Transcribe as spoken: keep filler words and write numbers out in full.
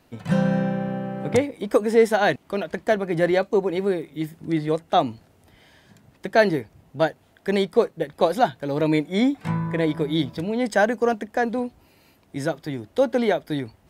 Okay, ikut keselesaan. Kau nak tekan pakai jari apa pun, even if with your thumb. Tekan je. But kena ikut that chords lah. Kalau orang main E, kena ikut E. Semuanya cara korang tekan tu is up to you. Totally up to you.